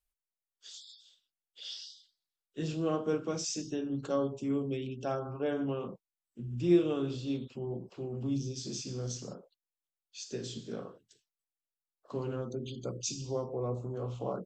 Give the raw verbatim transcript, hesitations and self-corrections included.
Et je me rappelle pas si c'était Lucas ou Théo, mais il t'a vraiment dérangé pour, pour briser ce silence-là. C'était super. Quand on a entendu ta petite voix pour la première fois,